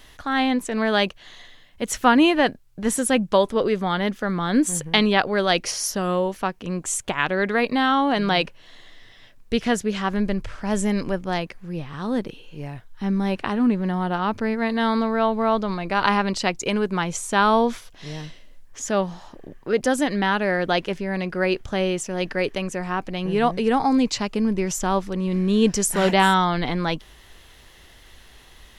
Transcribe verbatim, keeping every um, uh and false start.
clients, and we're like, it's funny that this is like both what we've wanted for months, mm-hmm. and yet we're like so fucking scattered right now, and like because we haven't been present with like reality. Yeah. I'm like, I don't even know how to operate right now in the real world. Oh my God, I haven't checked in with myself. Yeah. So it doesn't matter like if you're in a great place or like great things are happening. Mm-hmm. You don't you don't only check in with yourself when you need to slow That's... down and like